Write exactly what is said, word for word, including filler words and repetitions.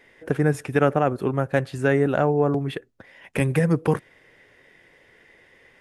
انت في ناس كتيرة طالعة بتقول ما كانش زي الاول ومش كان جامد برضه.